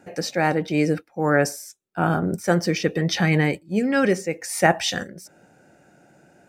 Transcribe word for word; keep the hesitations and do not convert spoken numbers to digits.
the strategies of porous um, censorship in China, you notice exceptions.